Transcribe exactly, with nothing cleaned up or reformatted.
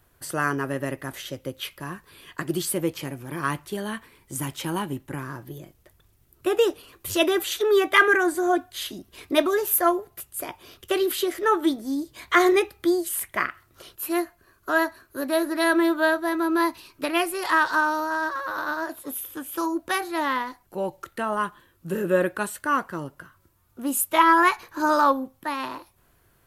Slána veverka Všetečka a když se večer vrátila, začala vyprávět. Tedy především je tam rozhodčí, neboli soudce, který všechno vidí a hned píská. Co? Ale kde, kde my máme drezy a, a, a soupeře? Koktala veverka Skákalka. Vy jste ale hloupé.